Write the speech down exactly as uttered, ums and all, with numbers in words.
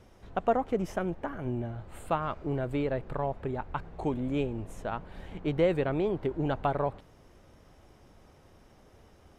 La parrocchia di Sant'Anna fa una vera e propria accoglienza ed è veramente una parrocchia